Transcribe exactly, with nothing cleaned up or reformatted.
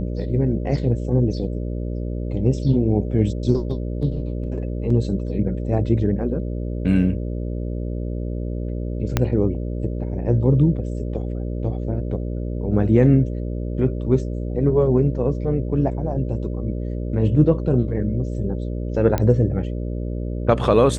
تقريبا اخر السنه اللي فاتت، كان اسمه بيرسون انوسنت تقريبا، بتاع جيك جيلنهال ده. امم مسلسل حلو قوي، ست حلقات برضو، بس تحفه تحفه تحفه، ومليان بلوت تويست حلوه، وانت اصلا كل حلقه انت هتبقى مشدود اكتر من الممثل نفسه بسبب الاحداث اللي ماشيه. طب خلاص